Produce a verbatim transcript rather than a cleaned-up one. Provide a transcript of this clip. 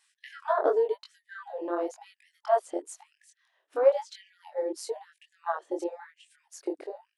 I have not alluded to the well-known noise made by the death's head sphinx, for it is generally heard soon after the moth has emerged from its cocoon.